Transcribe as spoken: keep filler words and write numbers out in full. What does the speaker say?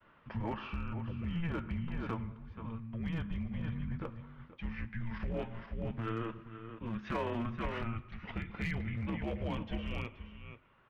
主要是农业并不相呃农业并不相应的，就是比如说我们呃像像就是很很有名的，包括就是